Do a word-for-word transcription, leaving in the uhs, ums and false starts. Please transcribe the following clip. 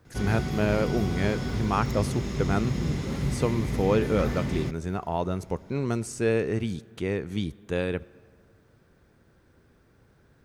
Med unge, primært da sorte menn, som får ødelagt livene sine av den sporten, mens rike, hvite